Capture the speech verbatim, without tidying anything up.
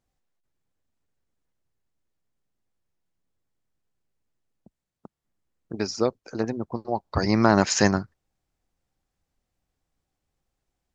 بالظبط، لازم نكون واقعيين مع نفسنا.